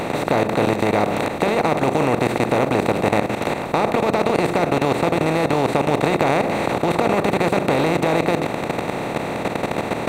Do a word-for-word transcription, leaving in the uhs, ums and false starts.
Subscribe कर लीजिएगा। चलिए आप लोग को नोटिस की तरफ ले चलते हैं। आप लोग बता दूं इसका जो सब इंजीनियर जो समूह थ्री का है उसका नोटिफिकेशन पहले ही जारी कर